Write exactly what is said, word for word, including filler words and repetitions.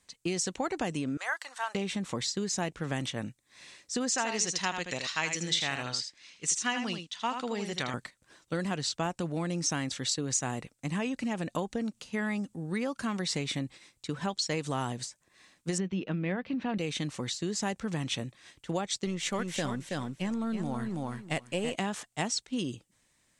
is supported by the American Foundation for Suicide Prevention. Suicide is a topic that hides in the shadows. It's time we talk away the dark, learn how to spot the warning signs for suicide, and how you can have an open, caring, real conversation to help save lives. Visit the American Foundation for Suicide Prevention to watch the new short, new film, short film and learn and more, learn more at A F S P